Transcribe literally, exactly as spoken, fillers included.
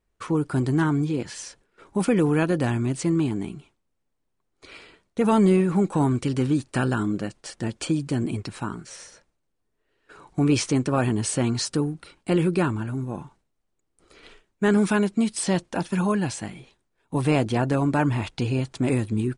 Får kunde namnges och förlorade därmed sin mening. Det var nu hon kom till det vita landet där tiden inte fanns. Hon visste inte var hennes säng stod eller hur gammal hon var. Men hon fann ett nytt sätt att förhålla sig och vädjade om barmhärtighet med ödmjuk